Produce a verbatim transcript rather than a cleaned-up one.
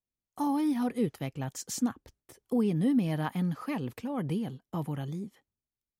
A I har utvecklats snabbt och är numera en självklar del av våra liv.